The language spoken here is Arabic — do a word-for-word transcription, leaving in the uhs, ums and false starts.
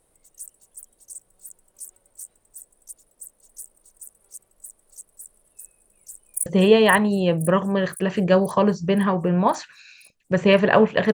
بس هي يعني برغم اختلاف الجو خالص بينها وبين مصر، بس هي في الأول وفي الآخر